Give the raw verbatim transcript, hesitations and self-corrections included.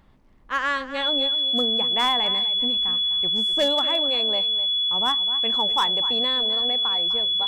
อ่ะงั้นเอางี้มึงอยากได้อะไรไหมที่อเมริกาเดี๋ยวกูซื้อมาให้มึงเองเลยเอาปะเป็นของขวัญเดี๋ยวปีหน้ามึงก็ต้องได้ไปเชื่อกูปะ